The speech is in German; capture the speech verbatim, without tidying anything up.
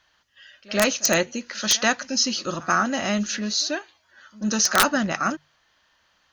Gleichzeitig verstärkten sich urbane Einflüsse und es gab eine Ansammlung